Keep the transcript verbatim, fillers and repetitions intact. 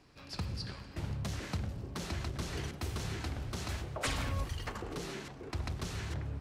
So let's go.